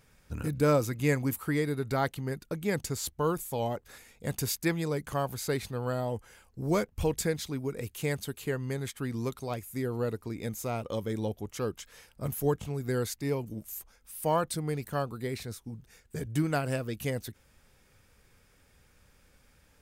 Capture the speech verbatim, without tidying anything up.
It? it does. Again, we've created a document, again, to spur thought and to stimulate conversation around what potentially would a cancer care ministry look like theoretically inside of a local church. Unfortunately, there are still f- far too many congregations who that do not have a cancer